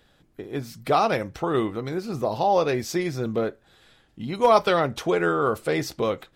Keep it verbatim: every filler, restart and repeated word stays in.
it's got to improve. I mean, this is the holiday season, but you go out there on Twitter or Facebook,